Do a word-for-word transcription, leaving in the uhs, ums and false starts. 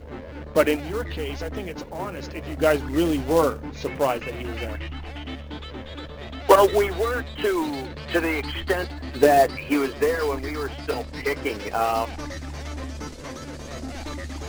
But in your case, I think it's honest if you guys really were surprised that he was there. Well, we weren't to to the extent that he was there when we were still picking. Um,